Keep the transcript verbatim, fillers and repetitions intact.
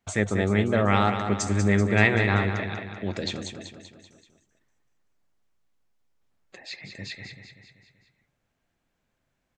生徒眠いんだろうなって、こっち全然眠くないのにな、みたいな思ったりします。確かに確かに。